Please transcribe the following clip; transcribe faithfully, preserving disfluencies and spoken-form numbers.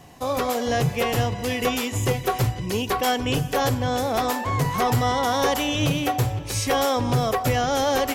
लगे रबड़ी से निका निका नाम हमारी श्यामा प्यार